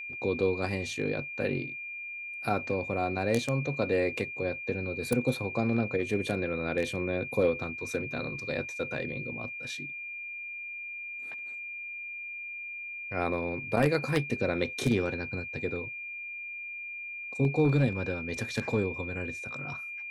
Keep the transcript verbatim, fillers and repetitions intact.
こう動画編集やったり、あと、ほら、ナレーションとかで結構やってるので、それこそ他のなんか YouTube チャンネルのナレーションの声を担当するみたいなのとかやってたタイミングもあったし、あの、大学入ってからめっきり言われなくなったけど、高校ぐらいまではめちゃくちゃ声を褒められてたから、